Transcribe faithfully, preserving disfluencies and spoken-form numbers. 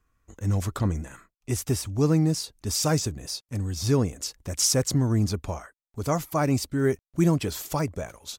and overcoming them. It's this willingness, decisiveness, and resilience that sets Marines apart. With our fighting spirit, we don't just fight battles,